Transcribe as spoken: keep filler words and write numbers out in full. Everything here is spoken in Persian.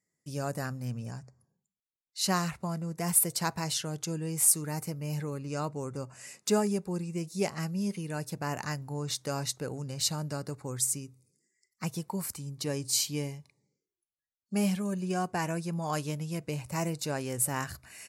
یادم نمیاد. شهربانو دست چپش را جلوی صورت مهرولیا برد و جای بریدگی عمیقی را که بر انگشت داشت به او نشان داد و پرسید: اگه گفتی این جای چیه؟ مهرولیا برای معاینه بهتر جای زخم